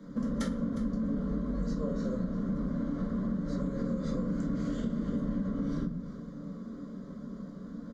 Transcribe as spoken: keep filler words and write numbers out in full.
そうそう。そうそうそう。